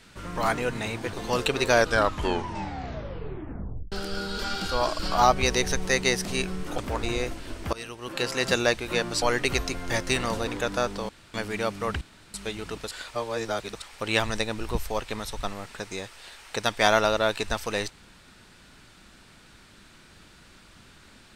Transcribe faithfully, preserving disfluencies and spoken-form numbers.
पुरानी और नई पे खोल के भी दिखा देते हैं आपको। तो आप ये देख सकते हैं कि इसकी बॉडी है और ये रुक रुक के इसलिए चल रहा है क्योंकि क्वालिटी कितनी बेहतरीन होगा नहीं करता। तो मैं वीडियो अपलोड उस पर यूट्यूब पर आवाज़ डाल दो और ये हमने देखा बिल्कुल फोर के में इसको कन्वर्ट कर दिया है। कितना प्यारा लग रहा है, कितना फुल एच